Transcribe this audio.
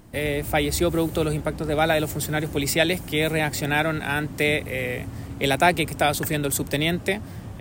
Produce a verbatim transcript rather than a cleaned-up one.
Eh, falleció producto de los impactos de bala de los funcionarios policiales que reaccionaron ante eh, el ataque que estaba sufriendo el subteniente.